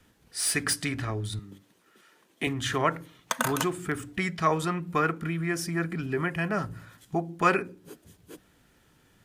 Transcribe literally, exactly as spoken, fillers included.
Sixty thousand. In short वो जो fifty thousand पर प्रीवियस ईयर की लिमिट है ना, वो पर